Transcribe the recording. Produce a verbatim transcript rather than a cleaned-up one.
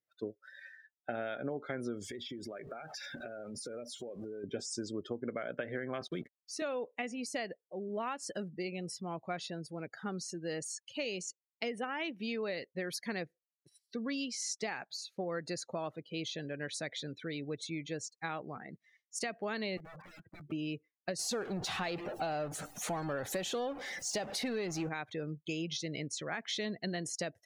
capital, uh, and all kinds of issues like that. Um, so that's what the justices were talking about at their hearing last week. So, as you said, lots of big and small questions when it comes to this case. As I view it, there's kind of three steps for disqualification under Section three, which you just outlined. Step one is be a certain type of former official. Step two is you have to engage in insurrection. And then step